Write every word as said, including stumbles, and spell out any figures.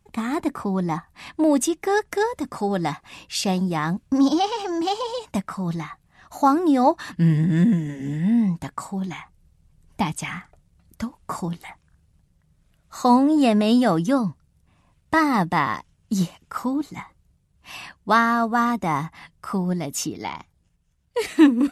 嘎的哭了，母鸡咯咯的哭了，山羊咩咩的哭了，黄牛嗯的哭了，大家都哭了。哄也没有用，爸爸也哭了，哇哇的哭了起来。